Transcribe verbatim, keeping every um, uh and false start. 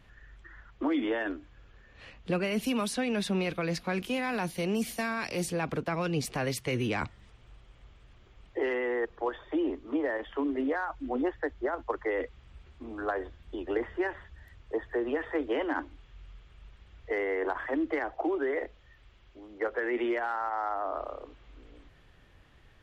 Muy bien. Lo que decimos hoy no es un miércoles cualquiera, la ceniza es la protagonista de este día. Eh, pues sí, mira, es un día muy especial porque las iglesias este día se llenan. Eh, la gente acude, yo te diría